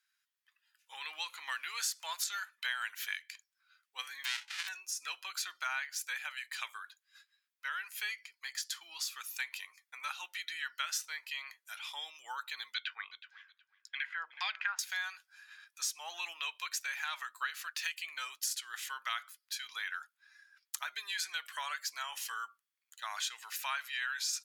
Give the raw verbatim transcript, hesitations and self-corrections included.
I want to welcome our newest sponsor, Baron Fig. Whether you need pens, notebooks, or bags, they have you covered. Baron Fig makes tools for thinking, and they'll help you do your best thinking at home, work, and in between. And if you're a podcast fan, the small little notebooks they have are great for taking notes to refer back to later. I've been using their products now for, gosh, over five years,